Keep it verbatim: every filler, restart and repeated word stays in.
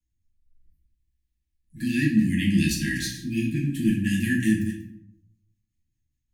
Good morning, listeners. Welcome to another episode.